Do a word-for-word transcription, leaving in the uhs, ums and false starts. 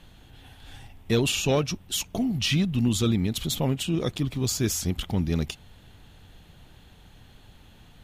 É o sódio escondido nos alimentos, principalmente aquilo que você sempre condena aqui.